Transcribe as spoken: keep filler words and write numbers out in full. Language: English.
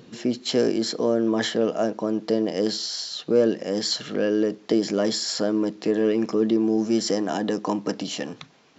Feature its own martial art content as well as related licensed material including movies and other competitions.